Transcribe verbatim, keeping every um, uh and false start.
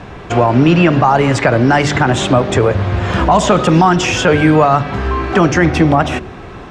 Well, medium body, and it's got a nice kind of smoke to it. Also to munch, so you uh, don't drink too much.